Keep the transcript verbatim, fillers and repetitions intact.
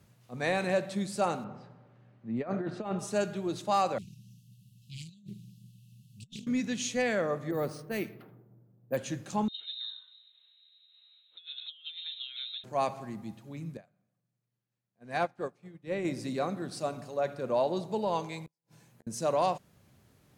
A man had two sons. The younger son said to his father, "Give me the share of your estate that should come property between them." And after a few days, the younger son collected all his belongings and set off.